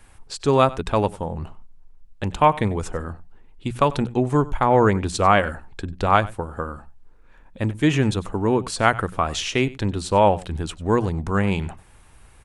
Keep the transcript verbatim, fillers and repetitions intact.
Still at the telephone, and talking with her, he felt an overpowering desire to die for her, and visions of heroic sacrifice shaped and dissolved in his whirling brain.